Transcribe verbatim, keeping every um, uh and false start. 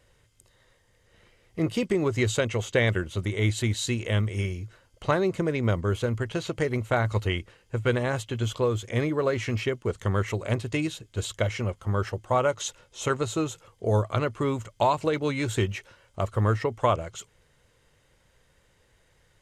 In keeping with the essential standards of the A C C M E, Planning Committee members and participating faculty have been asked to disclose any relationship with commercial entities, discussion of commercial products, services, or unapproved off-label usage of commercial products.